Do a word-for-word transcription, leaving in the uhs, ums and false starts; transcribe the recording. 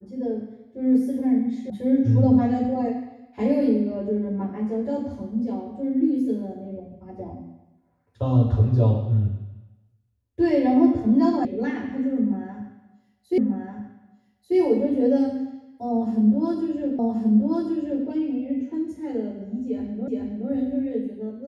我记得就是四川人吃，其实除了花椒之外，还有一个就是麻椒，叫藤椒，就是绿色的那种花椒。啊，藤椒，嗯。对，然后藤椒的不辣，它就是麻，所以麻，所以我就觉得，嗯、呃，很多就是，嗯、呃，很多就是关于川菜的理解，很多很多人就是觉得